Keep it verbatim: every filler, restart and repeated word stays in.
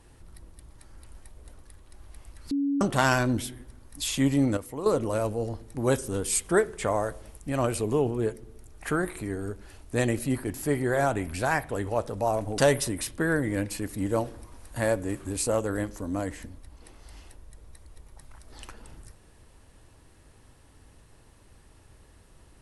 Sometimes shooting the fluid level with the strip chart, you know, is a little bit trickier than if you could figure out exactly what the bottom hole. It takes experience if you don't have the, this other information.